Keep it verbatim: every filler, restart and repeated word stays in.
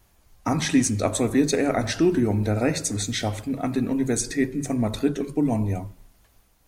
Anschließend absolvierte er ein Studium der Rechtswissenschaften an den Universitäten von Madrid und Bologna.